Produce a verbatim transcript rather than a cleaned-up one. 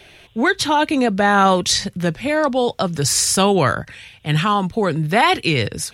We're talking about the parable of the sower and how important that is